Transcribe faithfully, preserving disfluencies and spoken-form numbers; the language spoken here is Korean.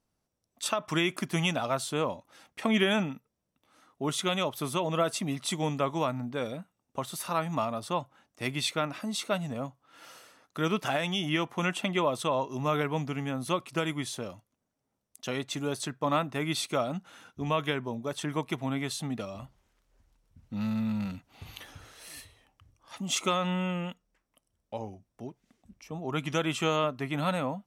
차 브레이크 등이 나갔어요. 평일에는 올 시간이 없어서 오늘 아침 일찍 온다고 왔는데 벌써 사람이 많아서 대기시간 한 시간이네요. 그래도 다행히 이어폰을 챙겨와서 음악 앨범 들으면서 기다리고 있어요. 저의 지루했을 뻔한 대기시간 음악 앨범과 즐겁게 보내겠습니다. 음, 한 시간, 어우, 뭐, 좀 오래 기다리셔야 되긴 하네요.